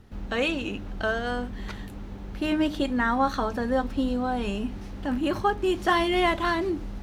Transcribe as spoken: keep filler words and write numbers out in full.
เอ้ยเออพี่ไม่คิดนะว่าเขาจะเลือกพี่เว้ยแต่พี่โคตรดีใจเลยอะทัน